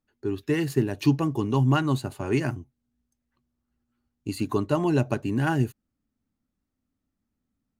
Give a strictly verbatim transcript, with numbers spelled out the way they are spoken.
Pero ustedes se la chupan con dos manos a Fabián. Y si contamos las patinadas de